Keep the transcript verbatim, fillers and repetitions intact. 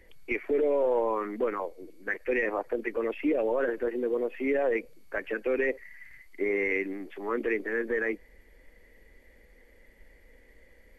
que fueron, bueno, la historia es bastante conocida, o ahora se está haciendo conocida, de Cacciatore, eh, en su momento el intendente de la